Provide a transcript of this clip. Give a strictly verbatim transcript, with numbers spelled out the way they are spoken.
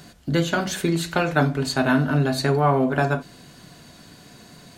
Deixà uns fills que el reemplaçaran en la seua obra de